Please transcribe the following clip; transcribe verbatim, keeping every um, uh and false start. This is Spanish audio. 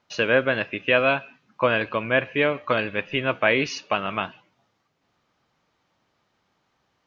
se ve beneficiada con el comercio con el vecino país Panamá.